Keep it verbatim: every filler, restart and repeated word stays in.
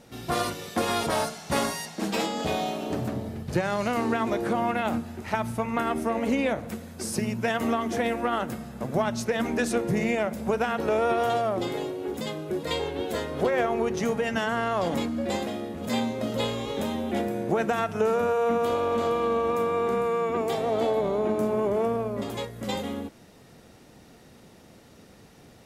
Down around the corner, half a mile from here, see them long train run and watch them disappear. Without love, where would you be now? Without love.